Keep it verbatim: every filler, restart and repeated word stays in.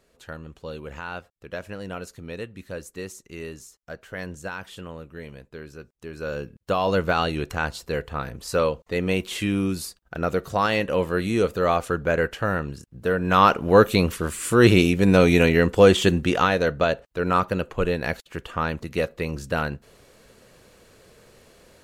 term employee would have. They're definitely not as committed because this is a transactional agreement. There's a there's a dollar value attached to their time. So they may choose another client over you if they're offered better terms. They're not working for free, even though, you know, your employees shouldn't be either, but they're not going to put in extra time to get things done.